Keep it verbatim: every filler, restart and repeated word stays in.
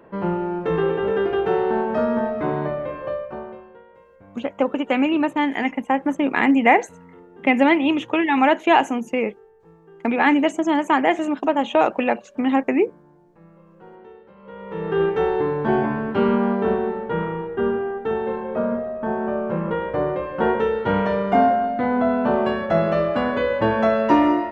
طب كنت تعملي مثلا، انا كان ساعات مثلا يبقى عندي درس، كان زمان ايه مش كل العمارات فيها اسانسير، كان بيبقى عندي درس مثلا ناس عندها درس لازم اخبط على الشقق كلها، كنت بتعملي الحركه دي؟